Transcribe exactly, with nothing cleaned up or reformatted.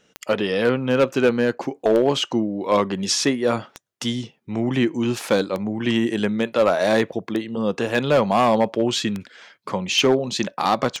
Og det er jo netop det der med at kunne overskue og organisere de mulige udfald og mulige elementer, der er i problemet. Og det handler jo meget om at bruge sin kognition, sin arbejds